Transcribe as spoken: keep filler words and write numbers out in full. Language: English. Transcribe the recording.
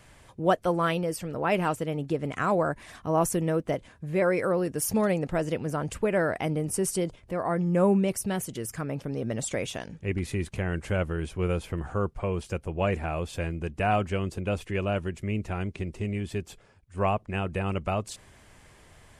what the line is from the White House at any given hour. I'll also note that very early this morning, the president was on Twitter and insisted there are no mixed messages coming from the administration. A B C's Karen Travers with us from her post at the White House. And the Dow Jones Industrial Average, meantime, continues its drop, now down about